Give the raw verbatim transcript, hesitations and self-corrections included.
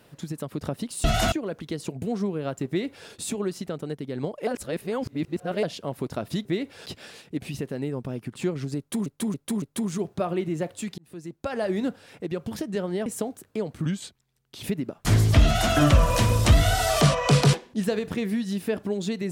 tout cet infotrafic sur, sur l'application Bonjour R A T P, sur le site internet également, et infotrafic. Et puis cette année dans Paris Culture, je vous ai tout, tout, tout, toujours parlé des actus qui ne faisaient pas la une. Et bien pour cette dernière récente et en plus qui fait débat. Ils avaient prévu d'y faire plonger des